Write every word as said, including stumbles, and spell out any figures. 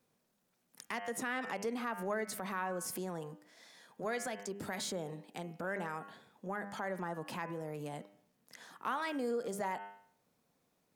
At the time, I didn't have words for how I was feeling. Words like depression and burnout weren't part of my vocabulary yet. All I knew is that